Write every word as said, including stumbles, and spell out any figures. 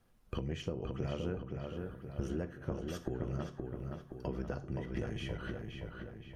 Pomyślał o Klarze, z lekka obskurna, o wydatnych piersiach.